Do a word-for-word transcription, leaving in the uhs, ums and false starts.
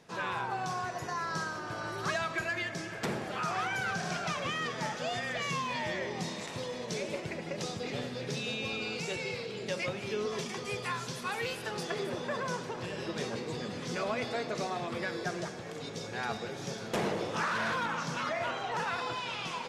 ¡Cuidado que revienta! ¡Pablito! Comemos, comemos. No, esto, esto comamos. Mirá, mirá, mirá. Ah, pues... ¡Ah!